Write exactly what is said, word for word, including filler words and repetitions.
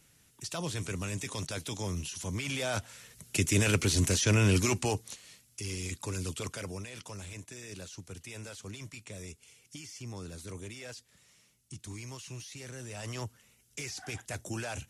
Estamos en permanente contacto con su familia, que tiene representación en el grupo, eh, con el doctor Carbonell, con la gente de las supertiendas Olímpica, de Ísimo, de las droguerías, y tuvimos un cierre de año espectacular.